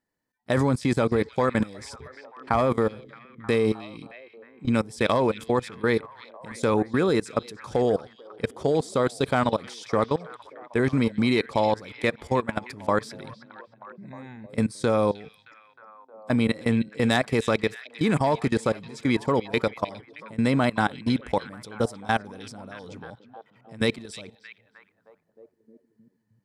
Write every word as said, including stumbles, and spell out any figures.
Everyone sees how great Portman is. However, they, you know, they say, oh, Enforcer great. And so really it's up to Cole. If Cole starts to kind of like struggle, there's going to be immediate calls like get Portman up to varsity. And so, I mean, in in that case, like if Eden Hall could just like, this could be a total wake-up call, and they might not need Portman, so it doesn't matter that he's not eligible. And they could just like